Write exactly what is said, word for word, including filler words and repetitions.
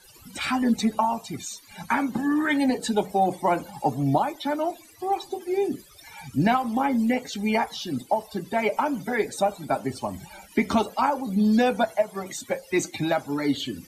talented artists and bringing it to the forefront of my channel for us to view. Now, my next reactions of today, I'm very excited about this one because I would never ever expect this collaboration